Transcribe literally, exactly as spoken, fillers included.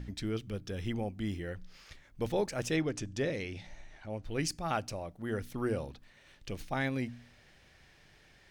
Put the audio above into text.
to us, but uh, he won't be here. But folks, I tell you what, today on Police Pod Talk, we are thrilled to finally